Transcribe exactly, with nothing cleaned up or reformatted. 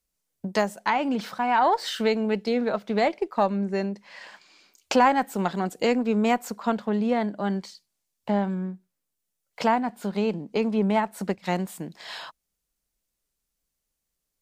das eigentlich freie Ausschwingen, mit dem wir auf die Welt gekommen sind, kleiner zu machen, uns irgendwie mehr zu kontrollieren und ähm, kleiner zu reden, irgendwie mehr zu begrenzen.